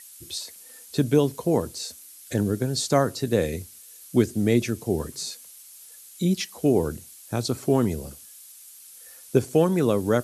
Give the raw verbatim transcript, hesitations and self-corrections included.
to build chords. And we're going to start today with major chords. Each chord has a formula. The formula represents